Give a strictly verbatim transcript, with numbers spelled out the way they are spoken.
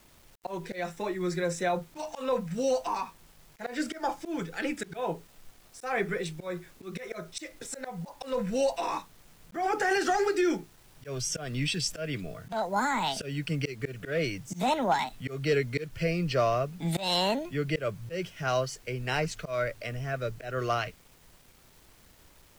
Okay, I thought you was gonna say a bottle of water. Can I just get my food? I need to go. Sorry, British boy. We'll get your chips and a bottle of water. Bro, what the hell is wrong with you? Yo, son, you should study more. But why? So you can get good grades. Then what? You'll get a good paying job. Then? You'll get a big house, a nice car, and have a better life.